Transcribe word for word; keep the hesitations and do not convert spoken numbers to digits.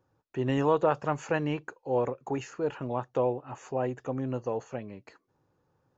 Bu'n aelod o Adran Ffrengig o'r Gweithwyr Rhyngwladol a Phlaid Gomiwnyddol Ffrengig.